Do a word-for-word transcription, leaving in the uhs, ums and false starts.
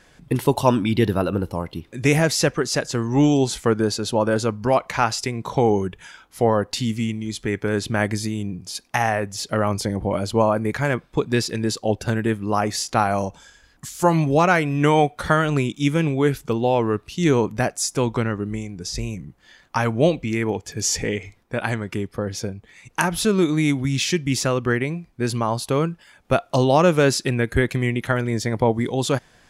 Infocomm Media Development Authority. They have separate sets of rules for this as well. There's a broadcasting code for T V, newspapers, magazines, ads around Singapore as well. And they kind of put this in this alternative lifestyle. From what I know currently, even with the law repeal, that's still going to remain the same. I won't be able to say that I'm a gay person. Absolutely, we should be celebrating this milestone. But a lot of us in the queer community currently in Singapore, we also